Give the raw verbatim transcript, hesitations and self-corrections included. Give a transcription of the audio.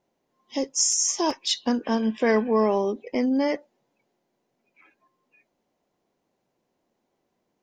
It's such an unfair world, isn't it?